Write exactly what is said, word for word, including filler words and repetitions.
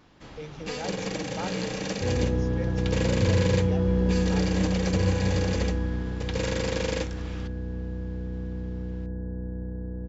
En general, sin embargo, esperas que